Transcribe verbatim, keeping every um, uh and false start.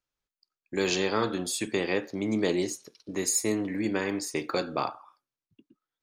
Le gérant d'une supérette minimaliste dessine lui-même ses codes barres.